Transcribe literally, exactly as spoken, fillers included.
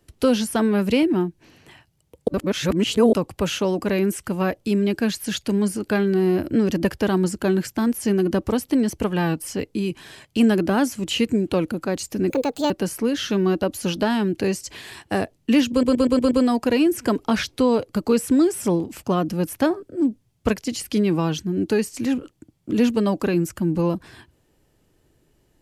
В то же самое время пошел украинского, и мне кажется, что музыкальные, ну, редактора музыкальных станций иногда просто не справляются, и иногда звучит не только качественно. Мы это слышим, мы это обсуждаем, то есть э, лишь бы, бы, бы, бы на украинском, а что, какой смысл вкладывается, да, ну, практически неважно. Ну, то есть лишь, лишь бы на украинском было.